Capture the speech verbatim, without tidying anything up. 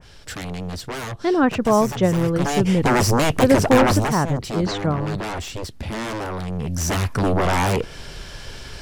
training as well. And Archibald generally submitted, for the force of habit is strong. Oh my gosh, she's paralleling exactly what I